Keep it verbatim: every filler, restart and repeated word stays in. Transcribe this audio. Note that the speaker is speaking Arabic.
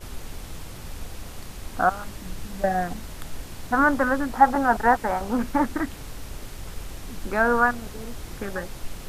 اه ده. طبعا انت لازم تحب المدرسة يعني. جو بقى المدارس كده.